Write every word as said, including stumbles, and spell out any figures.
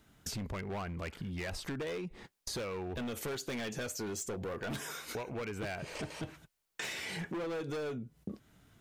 sixteen point one like yesterday. So, and the first thing I tested is still broken. what what is that? Well, the, the